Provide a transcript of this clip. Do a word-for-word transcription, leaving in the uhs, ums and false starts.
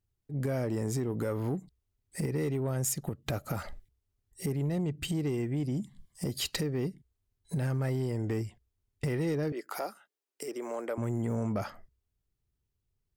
Gaali enzirugavu era eri wansi ku ttaka. Erina emipiira ebiri, ekitebe n'amayembe era erabika eri munda mu nnyumba.